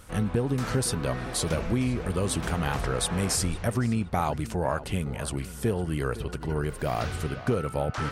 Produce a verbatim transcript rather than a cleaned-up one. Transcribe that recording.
and building Christendom so that we, or those who come after us, may see every knee bow before our King as we fill the earth with the glory of God for the good of all people.